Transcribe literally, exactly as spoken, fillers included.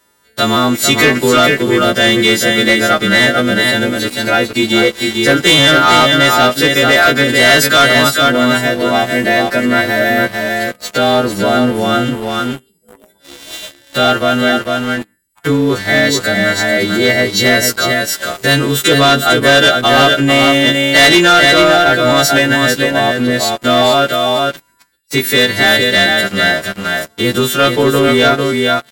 तमाम secret code आपको बताएंगे। इससे पहले अगर आप नए तो मेरे चैनल में सब्सक्राइब कीजिए। चलते हैं, आपने सबसे पहले अगर डैश कार्ड कार्ड होना है तो आपने डायल करना है star one one one star one one one one two hash करना है, ये है जैस का। देन उसके बाद अगर आपने टेलीनॉर का एडवांस लेना है तो आपने स्टार सिक्स एट हैश करना है। ये दूसरा कोड हो गया।